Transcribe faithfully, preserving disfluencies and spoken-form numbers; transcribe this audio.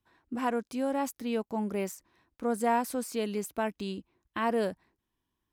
भारतीय राष्ट्रीय कंग्रेस, प्रजा स'शियेलिस्ट पार्टी आरो